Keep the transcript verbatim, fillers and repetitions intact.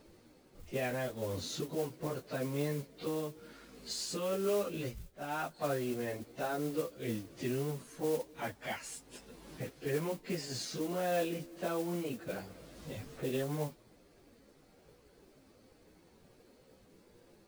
que Ana con su comportamiento solo le está pavimentando el triunfo a Kast. Esperemos que se sume a la lista única. Esperemos